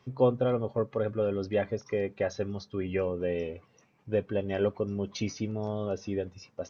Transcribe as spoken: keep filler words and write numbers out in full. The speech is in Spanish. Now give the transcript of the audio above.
en contra a lo mejor, por ejemplo, de los viajes que, que hacemos tú y yo, de, de planearlo con muchísimo así de anticipación.